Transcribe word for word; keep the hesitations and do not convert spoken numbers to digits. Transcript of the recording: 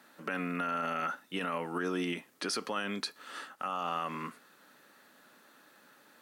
been, uh, you know, really disciplined. Um,